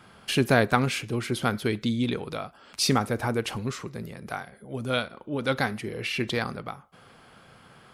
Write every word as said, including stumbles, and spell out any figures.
是在当时都是算最第一流的，起码在它的成熟的年代，我的我的感觉是这样的吧。